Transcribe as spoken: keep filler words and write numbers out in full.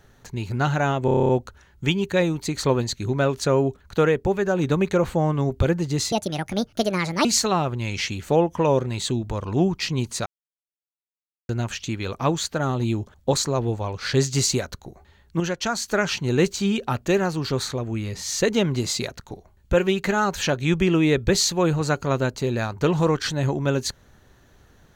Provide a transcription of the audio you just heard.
nahrávok vynikajúcich slovenských umelcov, ktoré povedali do mikrofónu pred desiatimi rokmi, keď náš najslávnejší folklórny súbor Lúčnica navštívil Austráliu, oslavoval šesťdesiatku. Nože čas strašne letí a teraz už oslavuje sedemdesiatku. Prvýkrát však jubiluje bez svojho zakladateľa, dlhoročného umeleckého